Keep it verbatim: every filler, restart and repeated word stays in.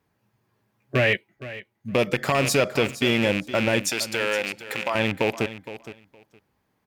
Right, right. But the concept of being a, a Night Sister and combining both of